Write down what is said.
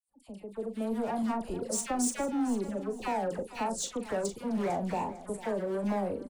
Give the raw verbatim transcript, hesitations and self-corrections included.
It would have made her unhappy if some sudden need had required that Cass should go to India and back before they were married.